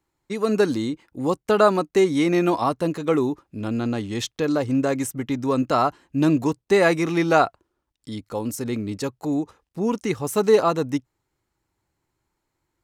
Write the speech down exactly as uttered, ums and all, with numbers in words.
ಜೀವನ್ದಲ್ಲಿ ಒತ್ತಡ ಮತ್ತೆ ಏನೇನೋ ಆತಂಕಗಳು ನನ್ನನ್ನ ಎಷ್ಟೆಲ್ಲ ಹಿಂದಾಗ್ಸ್ಬಿಟಿದ್ವು ಅಂತ ನಂಗ್ ಗೊತ್ತೇ ಆಗಿರ್ಲಿಲ್ಲ. ಈ ಕೌನ್ಸೆಲಿಂಗ್ ನಿಜಕ್ಕೂ ಪೂರ್ತಿ ಹೊಸದೇ ಆದ ದಿಕ್ಕ್